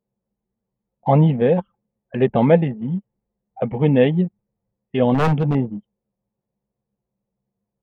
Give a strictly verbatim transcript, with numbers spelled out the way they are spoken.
En hiver, elle est en Malaisie, à Brunei et en Indonésie.